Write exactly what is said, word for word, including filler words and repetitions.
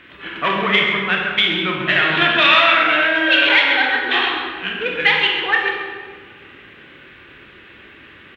Away from that fiend of hell. He can't let us know. He's bending towards us.